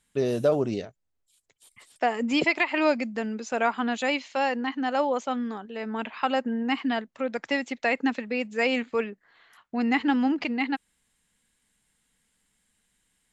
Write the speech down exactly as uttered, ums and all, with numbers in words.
دوري يعني. فدي فكرة حلوة جدا بصراحة. أنا شايفة إن احنا لو وصلنا لمرحلة إن احنا ال productivity بتاعتنا في البيت زي الفل، وإن احنا ممكن إن احنا